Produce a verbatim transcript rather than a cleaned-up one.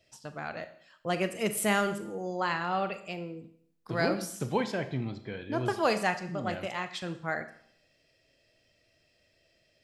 about it. Like it's it sounds loud and gross. The voice, the voice acting was good. Not it was, the voice acting, but like yeah. the action part.